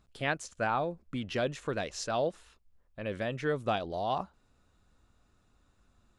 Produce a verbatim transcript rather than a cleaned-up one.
Canst thou be judge for thyself, an avenger of thy law?